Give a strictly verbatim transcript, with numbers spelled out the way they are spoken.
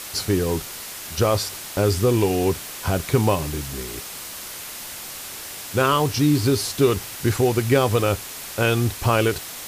field, just as the Lord had commanded me. Now Jesus stood before the governor, and Pilate